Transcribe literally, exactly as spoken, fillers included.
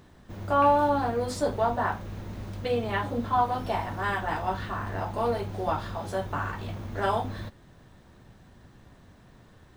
ก็รู้สึกว่าแบบปีนี้คุณพ่อก็แก่มากแล้วอะค่ะแล้วก็เลยกลัวเขาจะตายอะแล้ว